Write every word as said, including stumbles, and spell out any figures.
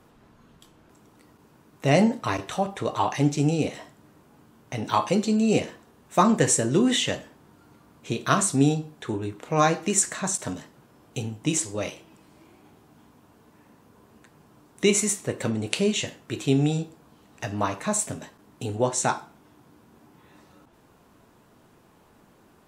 Then I talked to our engineer, and our engineer found the solution. He asked me to reply this customer in this way. This is the communication between me and my customer in WhatsApp.